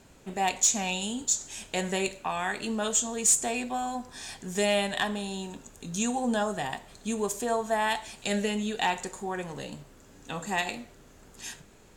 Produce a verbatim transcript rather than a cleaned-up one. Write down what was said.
back changed and they are emotionally stable, then I mean you will know that, you will feel that, and then you act accordingly. Okay,